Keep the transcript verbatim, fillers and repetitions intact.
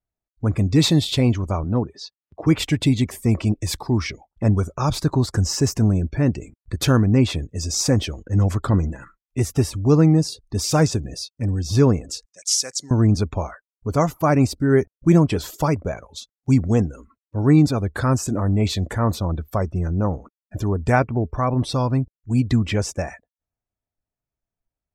When conditions change without notice, quick strategic thinking is crucial, and with obstacles consistently impending, determination is essential in overcoming them. It's this willingness, decisiveness, and resilience that sets Marines apart. With our fighting spirit, we don't just fight battles, we win them. Marines are the constant our nation counts on to fight the unknown, and through adaptable problem solving, we do just that.